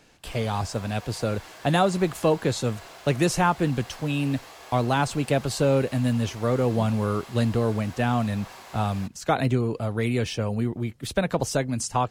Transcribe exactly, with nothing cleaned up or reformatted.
chaos of an episode. And that was a big focus of, like, this happened between our last week episode and then this Roto one where Lindor went down. And um, Scott and I do a radio show, and we we spent a couple segments talking